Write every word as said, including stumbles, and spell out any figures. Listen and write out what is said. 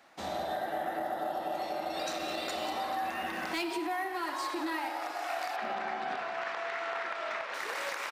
Thank you very much. Good night.